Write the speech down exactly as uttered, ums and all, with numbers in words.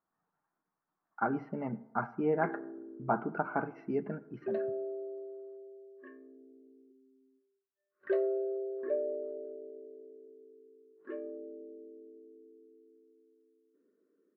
Abizenen hasierak batuta jarri zieten izena.